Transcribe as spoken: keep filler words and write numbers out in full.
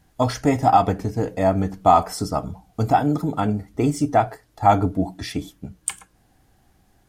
Auch später arbeitete er mit Barks zusammen, unter anderem an "Daisy Duck Tagebuch-Geschichten".